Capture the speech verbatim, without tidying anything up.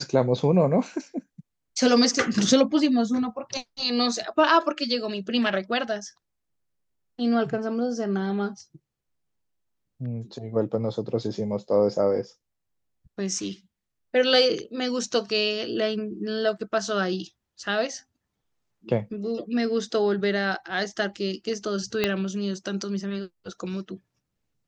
mezclamos uno, ¿no? Solo, mezcl- solo pusimos uno porque no sé. Ah, porque llegó mi prima, ¿recuerdas? Y no alcanzamos a hacer nada más. Mm, sí, igual pues nosotros hicimos todo esa vez. Pues sí. Pero le- me gustó que la in- lo que pasó ahí, ¿sabes? ¿Qué? Bu- Me gustó volver a, a estar, que, que todos estuviéramos unidos, tanto mis amigos como tú.